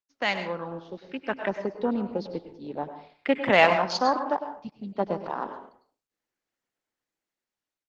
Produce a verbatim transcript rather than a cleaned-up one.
sostengono un soffitto a cassettoni in prospettiva che crea una sorta di quinta teatrale.